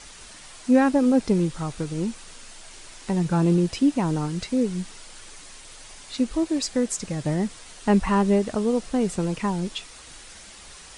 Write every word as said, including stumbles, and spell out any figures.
You haven't looked at me properly. And I've got a new tea gown on, too." She pulled her skirts together and patted a little place on the couch.